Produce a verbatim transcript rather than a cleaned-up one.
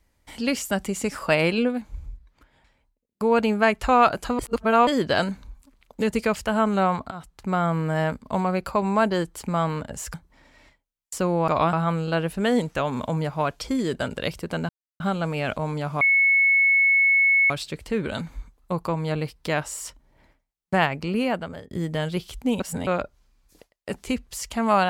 lyssna till sig själv. Gå din väg, ta, ta bra tiden. Jag tycker ofta handlar om att man, om man vill komma dit man ska, så handlar det för mig inte om om jag har tiden direkt, utan det handlar mer om jag har strukturen och om jag lyckas vägleda mig i den riktningen. Så ett tips kan vara